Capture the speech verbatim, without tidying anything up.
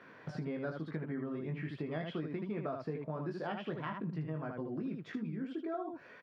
game. That's what's going to be really interesting. Actually, thinking about Saquon, this actually happened to him, I believe, two years ago.